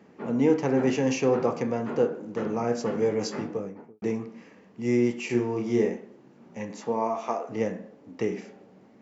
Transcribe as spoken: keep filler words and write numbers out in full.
A new television show documented the lives of various people, including Yu Zhuye and Chua Hak Lien Dave.